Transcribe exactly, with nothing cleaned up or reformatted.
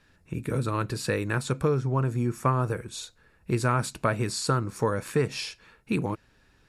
He goes on to say, now suppose one of you fathers is asked by his son for a fish. He won't